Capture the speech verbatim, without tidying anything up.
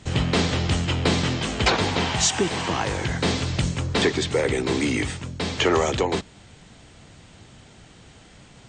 Spitfire. Take this bag and leave. Turn around, don't look.